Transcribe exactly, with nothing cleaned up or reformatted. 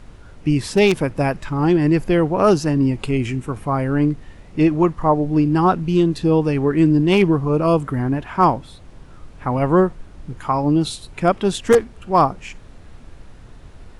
be safe at that time, and if there was any occasion for firing, it would probably not be until they were in the neighborhood of Granite House. However, the colonists kept a strict watch.